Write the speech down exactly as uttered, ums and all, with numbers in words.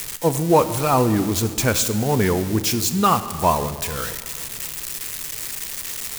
Of what value is a testimonial which is not voluntary?